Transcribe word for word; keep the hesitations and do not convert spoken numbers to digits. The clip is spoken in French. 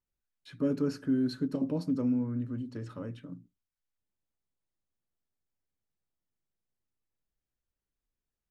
Je sais pas, toi, ce que, ce que tu en penses, notamment au niveau du télétravail, tu vois.